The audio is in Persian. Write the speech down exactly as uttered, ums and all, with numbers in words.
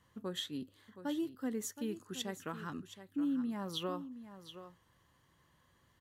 باشی و یک کالسکه کوچک را هم نیمی از راه